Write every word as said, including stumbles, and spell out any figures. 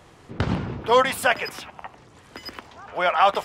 thirty seconds. We are out of